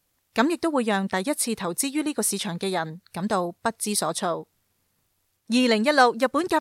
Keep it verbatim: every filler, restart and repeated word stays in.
咁亦都會讓第一次投資於呢個市場嘅人感到不知所措。二零一六日本甲